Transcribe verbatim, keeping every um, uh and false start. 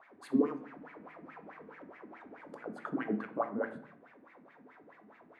It's coming to my